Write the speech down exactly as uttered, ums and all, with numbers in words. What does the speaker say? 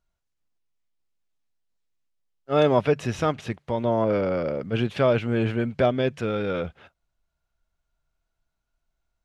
Ouais, mais en fait, c'est simple, c'est que pendant. euh, bah, je vais te faire, je vais, je vais me permettre. euh,